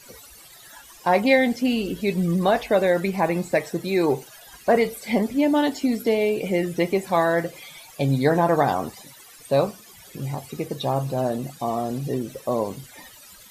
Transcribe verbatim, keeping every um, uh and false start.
I guarantee he'd much rather be having sex with you. But it's ten p.m. on a Tuesday, his dick is hard, and you're not around. So he has to get the job done on his own.